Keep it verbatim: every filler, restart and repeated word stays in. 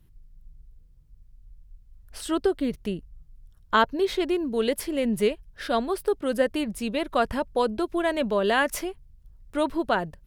শ্রুতকীর্তি, আপনি সেদিন বলেছিলেন যে সমস্ত প্রজাতির জীবের কথা পদ্মপুরাণে বলা আছে? প্রভুপাদ